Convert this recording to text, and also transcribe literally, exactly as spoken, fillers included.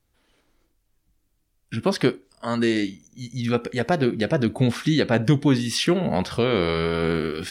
Je pense que un des, il, il, va, il y a pas de, il y a pas de conflit, il y a pas d'opposition entre euh,